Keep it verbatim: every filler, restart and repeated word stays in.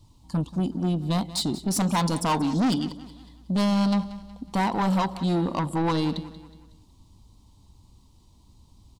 completely vent to, because sometimes that's all we need, then that will help you avoid